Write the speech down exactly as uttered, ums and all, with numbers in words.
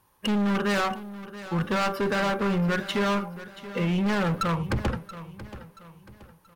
Horrekin ordea, urte batzuetarako inbertsioa egina daukagu.